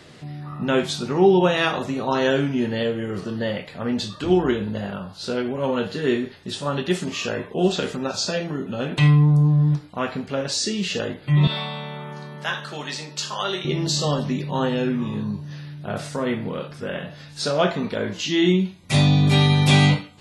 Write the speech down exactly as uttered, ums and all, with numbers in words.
notes that are all the way out of the Ionian area of the neck. I'm into Dorian now, so what I want to do is find a different shape. Also from that same root note, I can play a C shape. That chord is entirely inside the Ionian uh, framework there. So I can go G,